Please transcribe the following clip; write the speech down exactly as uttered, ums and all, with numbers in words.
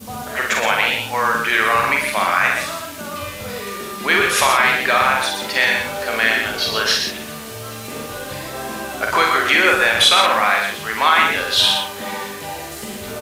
twenty or Deuteronomy five, we would find God's Ten Commandments listed. A quick review of them summarized remind us